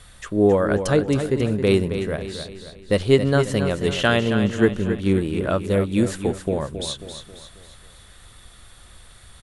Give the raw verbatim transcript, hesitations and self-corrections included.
wore a tightly fitting bathing dress that hid nothing of the shining and dripping beauty of their youthful forms.